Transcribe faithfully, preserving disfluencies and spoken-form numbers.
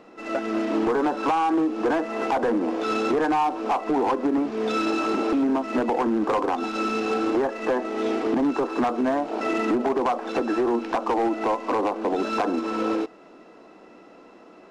Budeme s vámi dnes a denně, jedenáct a půl hodiny, tím nebo oním programem. Věřte, není to snadné vybudovat v exilu takovouto rozhlasovou stanici.